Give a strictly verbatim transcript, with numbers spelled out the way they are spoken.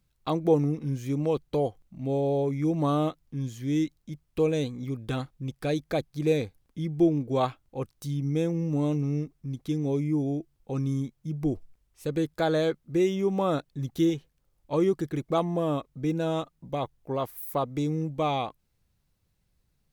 Ankponu nzue moto moyoma nzue itole yodan nika ikakile ibongwa oti memwanu nike ngoyo oni ibo. Sebe kale beyoma like oyo kekrikpama bena baklɔafa beŋu ba